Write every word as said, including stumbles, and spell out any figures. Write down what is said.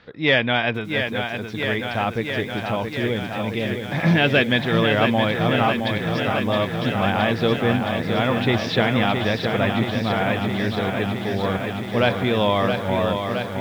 Yeah, no, that's, yeah, that's, no, that's, that's a yeah, great no, topic yeah, to, to talk to, yeah, and, and again, yeah. as I mentioned earlier, I'm always I'm an opportunist. I love keeping my eyes open. So I don't chase shiny objects, but I do keep my eyes and ears open for what I feel are are